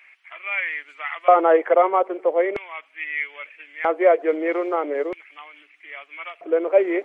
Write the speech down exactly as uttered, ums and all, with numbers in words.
حراي بزعبا أنا كرامات انتقينا وعبدي ورحمي هذه جميرنا نيرو نحن ونسكي أزمرات لنغيي